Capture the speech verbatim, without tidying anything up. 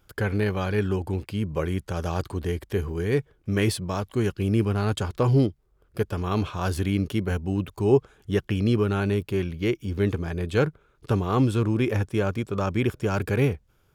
کرنے والے لوگوں کی بڑی تعداد کو دیکھتے ہوئے، میں اس بات کو یقینی بنانا چاہتا ہوں کہ تمام حاضرین کی بہبود کو یقینی بنانے کے لیے ایونٹ مینیجر تمام ضروری احتیاطی تدابیر اختیار کرے۔